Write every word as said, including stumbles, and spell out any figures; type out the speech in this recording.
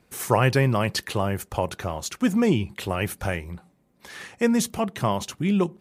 Friday Night Clive podcast with me, Clive Payne. In this podcast, we look